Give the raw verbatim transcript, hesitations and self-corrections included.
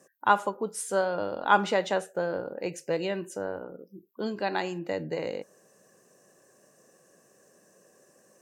a făcut să am și această experiență încă înainte de